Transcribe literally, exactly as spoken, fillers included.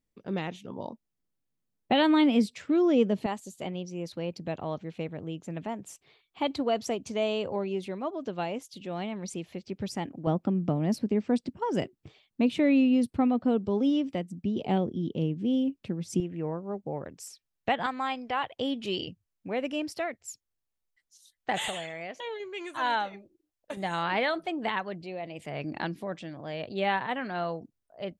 imaginable. BetOnline is truly the fastest and easiest way to bet all of your favorite leagues and events. Head to website today or use your mobile device to join and receive fifty percent welcome bonus with your first deposit. Make sure you use promo code BELIEVE, that's B L E A V, to receive your rewards. bet online dot a g, where the game starts. That's hilarious. Everything is on the game. No, I don't think that would do anything, unfortunately. Yeah, I don't know. It